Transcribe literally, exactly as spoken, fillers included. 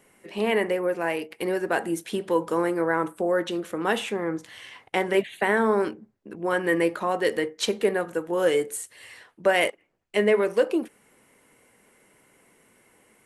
Japan, and they were like, and it was about these people going around foraging for mushrooms, and they found one, and they called it the chicken of the woods. But and they were looking